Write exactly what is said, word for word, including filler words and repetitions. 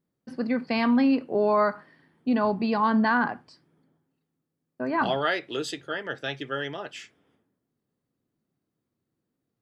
with your family or, you know, beyond that. So, yeah. All right, Lucy Kramer, thank you very much.